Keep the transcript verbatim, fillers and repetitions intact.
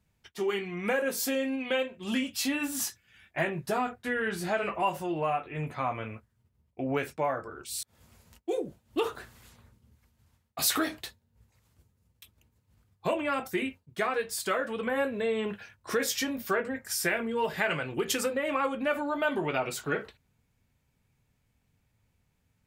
to when medicine meant leeches, and doctors had an awful lot in common with barbers. Ooh, look! A script! Homeopathy got its start with a man named Christian Frederick Samuel Hahnemann, which is a name I would never remember without a script.